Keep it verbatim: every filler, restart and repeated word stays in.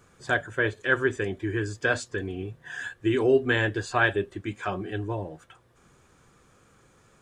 sacrificed everything to his destiny, the old man decided to become involved.